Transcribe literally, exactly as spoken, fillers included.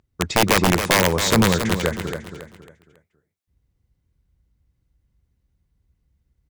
for T W to follow a similar trajectory.